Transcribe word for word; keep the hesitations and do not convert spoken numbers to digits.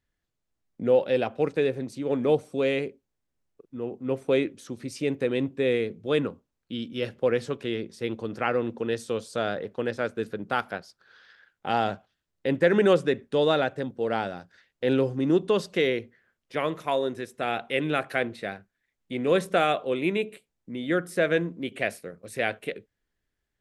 no, el aporte defensivo no fue, no, no fue suficientemente bueno y, y es por eso que se encontraron con, esos, uh, con esas desventajas. Uh, en términos de toda la temporada, en los minutos que John Collins está en la cancha y no está Olynyk, ni Yurtseven, ni Kessler. O sea, que